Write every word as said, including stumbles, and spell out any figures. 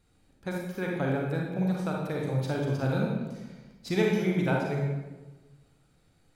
패스트트랙 관련된 폭력 사태 경찰 조사는 진행 중입니다. 진행